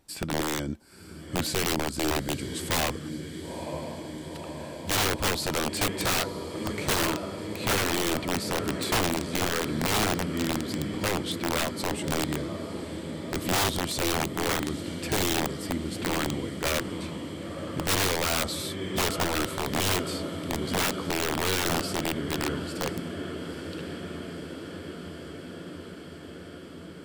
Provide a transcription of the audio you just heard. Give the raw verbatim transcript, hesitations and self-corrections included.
to the man who said he was the individual's father. Video posted on TikTok account Carrie Ann three seven two generated millions of views and posts throughout social media. The views were saying the boy was detained as he was throwing away garbage. The video lasts just more than four minutes. It was not clear where in the city the video was taken.